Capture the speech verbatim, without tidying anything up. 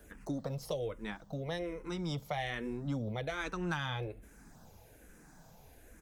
กูเป็นโสดเนี่ยกูแม่งไม่มีแฟนอยู่มาได้ต้องนาน